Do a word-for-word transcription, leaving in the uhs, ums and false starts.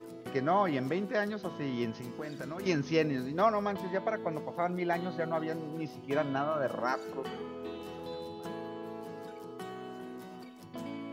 Que no, y en veinte años así, y en cincuenta, ¿no? Y en cien, y no, no manches, ya para cuando pasaban mil años ya no había ni siquiera nada de rastros.